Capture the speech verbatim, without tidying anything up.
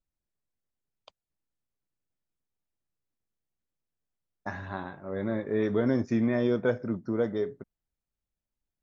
Ajá, bueno, eh, bueno, en cine hay otra estructura que